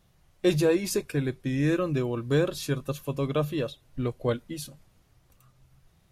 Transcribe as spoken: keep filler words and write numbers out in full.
Ella dice que le pidieron devolver ciertas fotografías, lo cual hizo.